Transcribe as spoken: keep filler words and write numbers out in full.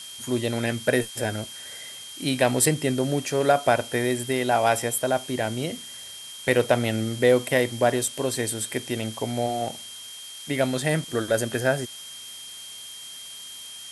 influye en una empresa, ¿no? Y digamos, entiendo mucho la parte desde la base hasta la pirámide, pero también veo que hay varios procesos que tienen como, digamos, ejemplo, las empresas